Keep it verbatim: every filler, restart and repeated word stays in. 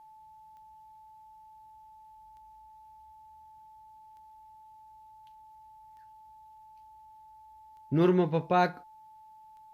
Nurma papak